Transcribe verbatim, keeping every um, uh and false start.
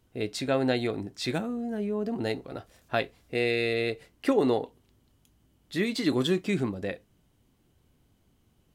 えー、違う内容、違う内容でもないのかな。はい。えー、今日のじゅういちじごじゅうきゅうふんまで